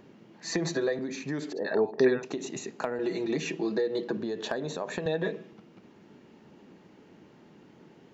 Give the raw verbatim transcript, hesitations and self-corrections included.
Since the language used at our plane tickets is currently English, will there need to be a Chinese option added?